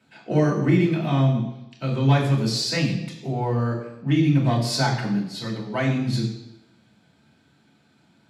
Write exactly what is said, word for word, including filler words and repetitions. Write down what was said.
Or reading um, uh, the life of a saint, or reading about sacraments, or the writings of